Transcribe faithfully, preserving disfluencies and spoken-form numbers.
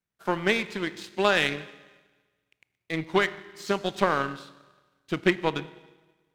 for me to explain in quick, simple terms to people that